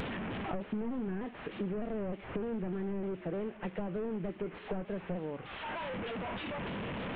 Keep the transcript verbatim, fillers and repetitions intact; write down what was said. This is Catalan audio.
Els nounats ja reaccionen de manera diferent a cada un d'aquests quatre sabors.